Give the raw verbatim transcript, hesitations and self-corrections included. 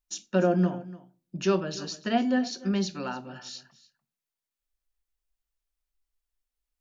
però no, joves estrelles més blaves.